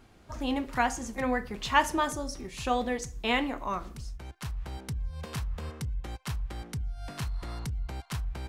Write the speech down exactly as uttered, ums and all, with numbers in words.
Clean and press is going to work your chest muscles, your shoulders, and your arms.